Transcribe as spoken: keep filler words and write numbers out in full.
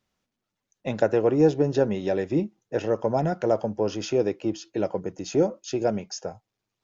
En categories benjamí i aleví es recomana que la composició d'equips i la competició siga mixta.